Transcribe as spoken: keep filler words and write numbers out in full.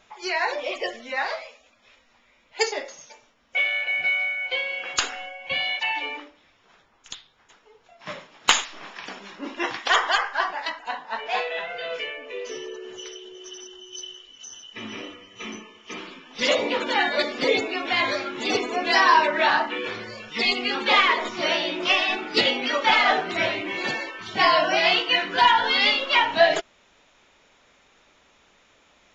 Yeah? Yes. Yeah? Hit it. Jingle bells, jingle bells, jingle bell rock. Jingle bells swing and jingle bells ring. Snowing and blowing and bush.